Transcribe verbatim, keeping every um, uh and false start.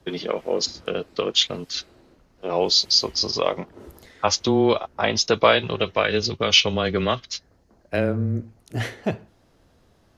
bin ich auch aus äh, Deutschland raus sozusagen. Hast du eins der beiden oder beide sogar schon mal gemacht? Ähm,